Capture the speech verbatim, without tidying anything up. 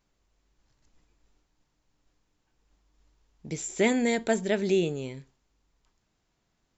бесценное поздравление